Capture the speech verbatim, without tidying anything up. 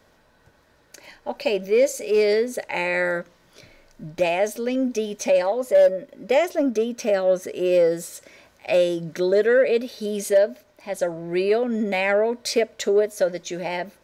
Okay, this is our Dazzling Details, and Dazzling Details is a glitter adhesive, has a real narrow tip to it so that you have